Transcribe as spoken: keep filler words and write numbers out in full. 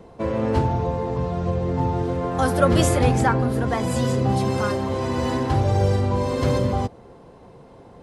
Zdrobi se nek zakon zrobe zizem, če pa.